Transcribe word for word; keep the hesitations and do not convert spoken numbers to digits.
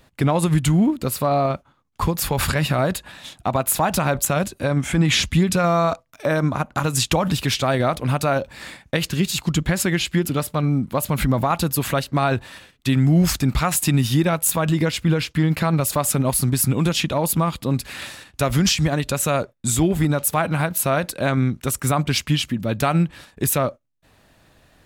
genauso wie du, das war kurz vor Frechheit. Aber zweite Halbzeit, ähm, finde ich, spielt er, ähm, hat, hat er sich deutlich gesteigert und hat da echt richtig gute Pässe gespielt, sodass man, was man für ihn erwartet, so vielleicht mal den Move, den Pass, den nicht jeder Zweitligaspieler spielen kann, das was dann auch so ein bisschen einen Unterschied ausmacht. Und da wünsche ich mir eigentlich, dass er so wie in der zweiten Halbzeit ähm, das gesamte Spiel spielt, weil dann ist er